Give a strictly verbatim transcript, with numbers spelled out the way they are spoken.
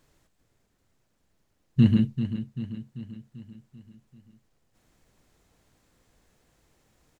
Hı hı, hı hı, hı hı, hı hı, hı hı, hı hı, hı hı.